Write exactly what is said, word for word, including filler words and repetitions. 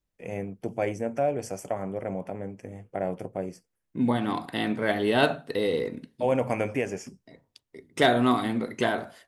en tu país natal o estás trabajando remotamente para otro país? Bueno, en realidad, eh, O bueno, cuando empieces. claro, no, en re- claro.